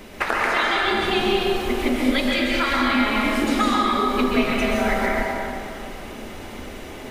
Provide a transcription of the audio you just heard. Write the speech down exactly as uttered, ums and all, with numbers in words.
Jonathan King inflicted trauma. Tom in Wayne Parker.